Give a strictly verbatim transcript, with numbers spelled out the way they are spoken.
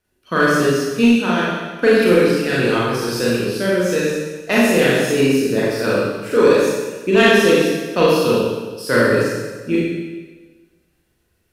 Parsons, Peapod, Prince George's County Office of Central Services, S A I C, Sodexo, Truist, United States Postal Service, U-